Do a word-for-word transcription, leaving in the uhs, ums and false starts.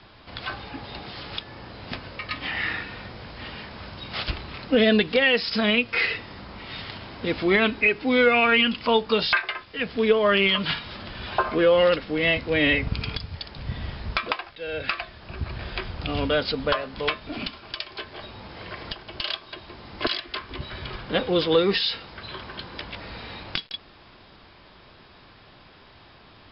And the gas tank, if we're in, if we are in focus, if we are in, we are, and if we ain't, we ain't. But uh, oh, that's a bad bolt. That was loose.